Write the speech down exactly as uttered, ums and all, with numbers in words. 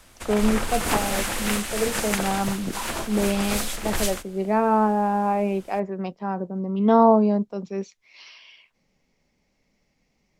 con mis papás, mm, sobre el tema mm, de las horas de llegada, eh, a veces me quedaba donde mi novio, entonces